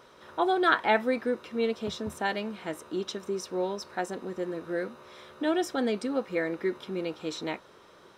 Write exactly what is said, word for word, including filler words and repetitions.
Although not every group communication setting has each of these roles present within the group, notice when they do appear in group communication activities.